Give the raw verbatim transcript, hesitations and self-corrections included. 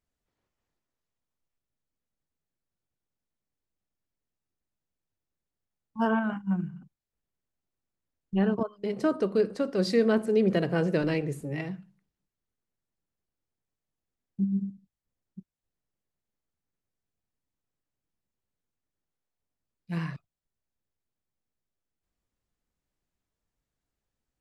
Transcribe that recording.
ああ、なるほどね。ちょっとく、ちょっと週末にみたいな感じではないんですね。うん。あ